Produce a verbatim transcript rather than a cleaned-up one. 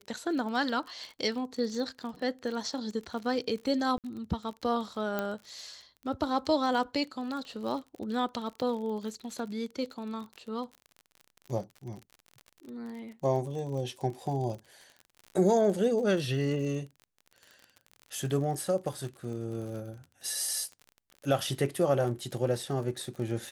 personnes normales là, elles vont te dire qu'en fait la charge de travail est énorme par rapport, euh, bah, par rapport à la paix qu'on a, tu vois, ou bien par rapport aux responsabilités qu'on a, tu vois. Ouais, ouais. Ouais. Ouais, en vrai, ouais, je comprends. Ouais, Ouais, en vrai, ouais, j'ai. Je te demande ça parce que euh, c- l'architecture, elle a une petite relation avec ce que je fais.